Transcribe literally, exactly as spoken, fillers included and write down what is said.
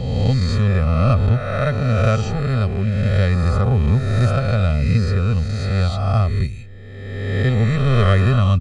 sobre la política en desarrollo, destaca la agencia de noticias A P. El gobierno de Biden ha